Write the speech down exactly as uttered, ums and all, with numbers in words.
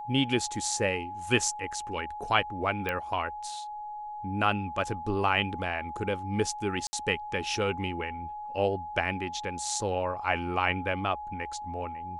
Needless to say, this exploit quite won their hearts. None but a blind man could have missed the respect they showed me when, all bandaged and sore, I lined them up next morning.